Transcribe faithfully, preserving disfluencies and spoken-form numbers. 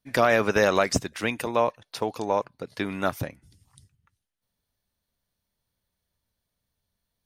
Guy over there likes to drink a lot, talk a lot, but do nothing.